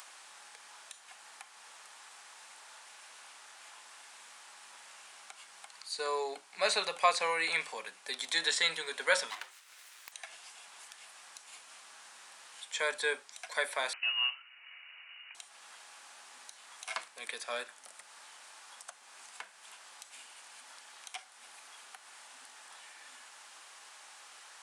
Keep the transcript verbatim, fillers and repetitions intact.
So most of the parts are already imported. Then you do the same thing with the rest of them. Try to do it quite fast. Don't get tired.